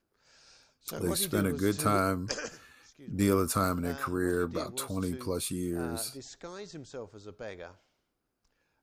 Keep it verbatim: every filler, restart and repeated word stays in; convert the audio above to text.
So they spent a good to, time, deal of time in their uh, career, about twenty to, plus years. Uh, disguise himself as a beggar